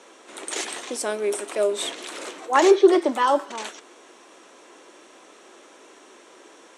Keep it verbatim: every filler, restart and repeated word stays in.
He's hungry for kills. Why didn't you get the battle pass?